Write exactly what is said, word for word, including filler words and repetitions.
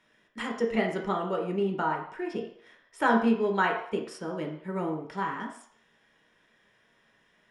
That depends upon what you mean by pretty. Some people might think so in her own class.